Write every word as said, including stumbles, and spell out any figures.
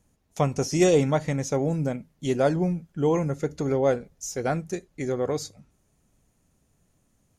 Fantasía e imágenes abundan, y el álbum logra un efecto global, sedante y doloroso.